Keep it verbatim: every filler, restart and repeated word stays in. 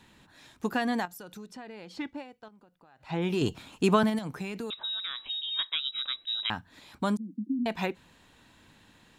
북한은 앞서 두 차례 실패했던 것과 달리 이번에는 궤도 먼저 발